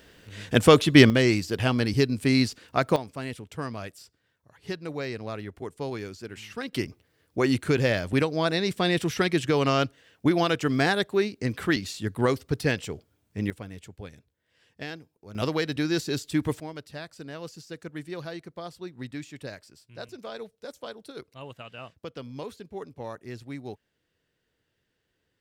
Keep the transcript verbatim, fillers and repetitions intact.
Mm-hmm. And folks, you'd be amazed at how many hidden fees, I call them financial termites, are hidden away in a lot of your portfolios that are shrinking what you could have. We don't want any financial shrinkage going on. We want to dramatically increase your growth potential in your financial plan. And another way to do this is to perform a tax analysis that could reveal how you could possibly reduce your taxes. Mm-hmm. That's vital. That's vital too. Oh, without doubt. But the most important part is we will